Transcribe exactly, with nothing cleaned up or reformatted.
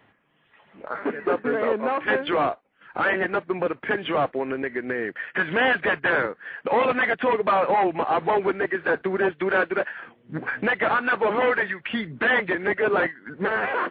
I ain't nothing but a pin drop. I ain't had nothing but a pin drop on the nigga name. His man's got down. All the nigga talk about, oh, my, I run with niggas that do this, do that, do that. Nigga, I never heard of you keep banging, nigga. Like, man.